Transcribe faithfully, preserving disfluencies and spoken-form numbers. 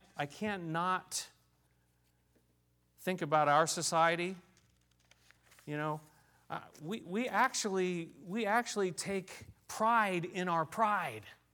I can't not think about our society. You know, uh, we we actually we actually take pride in our pride.